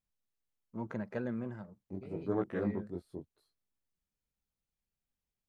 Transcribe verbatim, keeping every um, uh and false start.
ممكن اتكلم منها، انت اوكي قدامك انبوت اوكي. للصوت.